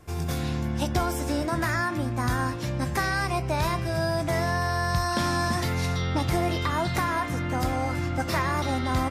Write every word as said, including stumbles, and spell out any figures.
一筋の涙流れてくる、巡り合う数と別れの